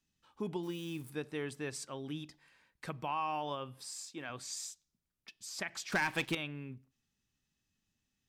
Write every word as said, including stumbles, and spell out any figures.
who believe that there's this elite cabal of, you know, s- sex trafficking